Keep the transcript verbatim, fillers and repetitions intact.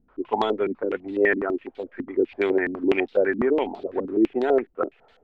il Comando dei Carabinieri Antifalsificazione monetaria di Roma, la Guardia di Finanza,